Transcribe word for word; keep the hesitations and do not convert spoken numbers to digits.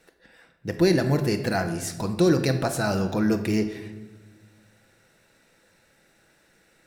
Después de la muerte de Travis, con todo lo que han pasado, con lo que